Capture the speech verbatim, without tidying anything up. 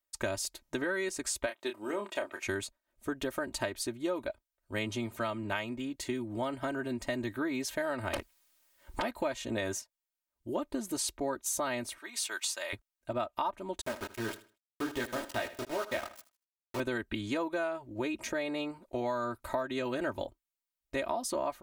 discussed the various expected room temperatures for different types of yoga, ranging from ninety to one hundred ten degrees Fahrenheit. My question is, what does the sports science research say about optimal temperatures for different types of workout, whether it be yoga, weight training, or cardio interval? They also offer